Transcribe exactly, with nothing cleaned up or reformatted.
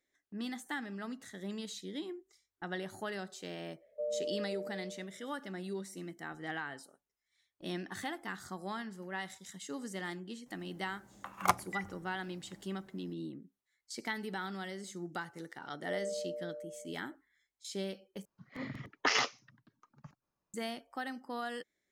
מן הסתם הם לא מתחרים ישירים, אבל יכול להיות ש, שאם היו כאן אנשי מחירות, הם היו עושים את ההבדלה הזאת. החלק האחרון ואולי הכי חשוב זה להנגיש את המידע בצורה טובה לממשקים הפנימיים, שכאן דיברנו על איזשהו באטל קארד, על איזושהי כרטיסייה, שזה קודם כל